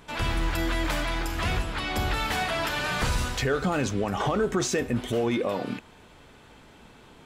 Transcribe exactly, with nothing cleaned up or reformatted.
Terracon is one hundred percent employee owned.